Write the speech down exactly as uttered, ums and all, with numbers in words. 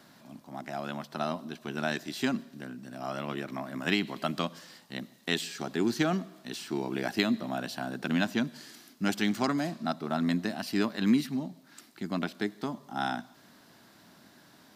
como ha quedado demostrado después de la decisión del delegado del Gobierno en Madrid. Por tanto, eh, es su atribución, es su obligación tomar esa determinación. Nuestro informe, naturalmente, ha sido el mismo que con respecto a